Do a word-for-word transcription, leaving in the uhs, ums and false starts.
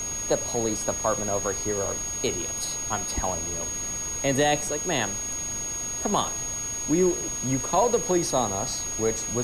the police department over here are idiots, I'm telling you. And Zach's like, ma'am, come on. We, you called the police on us, which was